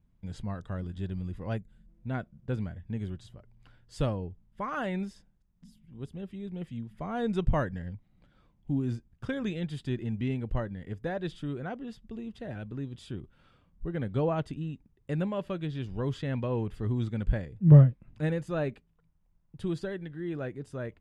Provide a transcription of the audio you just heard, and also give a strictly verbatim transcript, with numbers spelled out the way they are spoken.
in a smart car legitimately for like not doesn't matter. Niggas rich as fuck. So finds what's meant for you is meant for you. Finds a partner who is clearly interested in being a partner. If that is true, and I just believe Chad, I believe it's true. We're gonna go out to eat, and the motherfuckers just Rochambeau'd for who's gonna pay. Right. And it's like, to a certain degree, like it's like